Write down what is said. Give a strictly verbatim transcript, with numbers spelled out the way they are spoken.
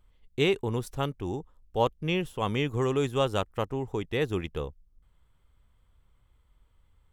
এই অনুষ্ঠানটো পত্নীৰ স্বামীৰ ঘৰলৈ যোৱা যাত্ৰাটোৰ সৈতে জড়িত।